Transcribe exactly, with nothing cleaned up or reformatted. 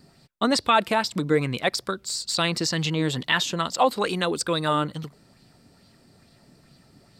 On this podcast, we bring in the experts, scientists, engineers, and astronauts, all to let you know what's going on in the